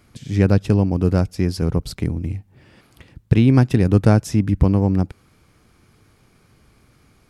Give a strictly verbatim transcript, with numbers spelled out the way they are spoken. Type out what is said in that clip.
žiadateľom o dotácie z Európskej únie. Prijímatelia dotácií by ponovom na